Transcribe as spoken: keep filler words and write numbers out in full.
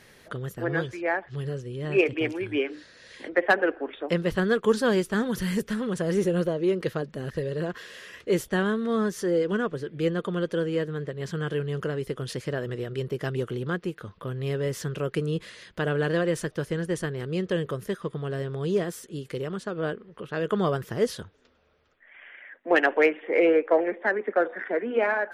¿Cómo estamos? Buenos días. Buenos días. Bien, bien, muy bien. Empezando el curso. Empezando el curso, ahí estábamos, ahí estábamos, a ver si se nos da bien, qué falta hace, ¿verdad? Estábamos, eh, bueno, pues viendo cómo el otro día mantenías una reunión con la viceconsejera de Medio Ambiente y Cambio Climático, con Nieves Roqueñi, para hablar de varias actuaciones de saneamiento en el concejo, como la de Moías, y queríamos saber, saber cómo avanza eso. Bueno, pues eh, con esta viceconsejería